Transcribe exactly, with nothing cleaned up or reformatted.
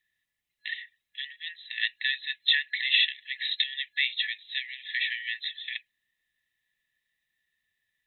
gently shimmick stony beach with several fishermen's huts.